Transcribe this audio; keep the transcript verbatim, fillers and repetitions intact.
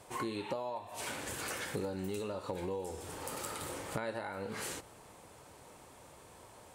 kỳ to, gần như là khổng lồ. Hai tháng